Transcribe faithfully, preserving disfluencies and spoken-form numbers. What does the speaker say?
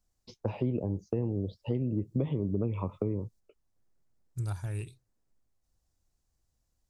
مستحيل انساه ومستحيل يتمحي من دماغي حرفيا. ده حقيقي.